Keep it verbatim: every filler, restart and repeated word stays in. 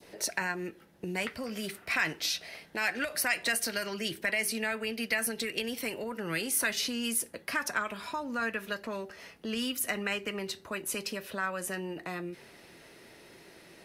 Um, maple leaf punch. Now it looks like just a little leaf, but as you know, Wendy doesn't do anything ordinary, so she's cut out a whole load of little leaves and made them into poinsettia flowers and um,